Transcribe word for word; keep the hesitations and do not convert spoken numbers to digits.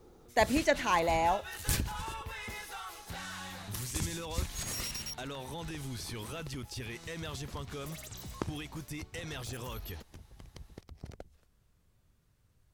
แต่พี่จะถ่ายแล้ว Vous aimez le rock? Alors rendez-vous sur radio tiret m r g point com pour écouter M R G Rock.